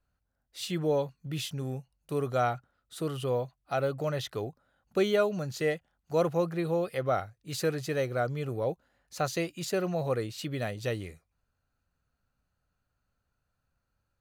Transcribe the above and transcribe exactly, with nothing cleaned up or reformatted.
"शिव, विष्णु, दुर्गा, सूर्य आरो गणेशखौ बैयाव मोनसे गर्भगृह एबा इसोर जिरायग्रा मिरुआव सासे इसोर महरै सिबिनाय जायो।"